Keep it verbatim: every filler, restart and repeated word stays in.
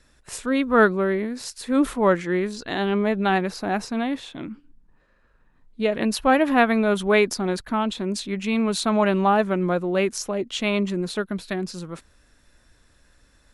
three burglaries, two forgeries, and a midnight assassination. Yet, in spite of having those weights on his conscience, Eugene was somewhat enlivened by the late slight change in the circumstances of a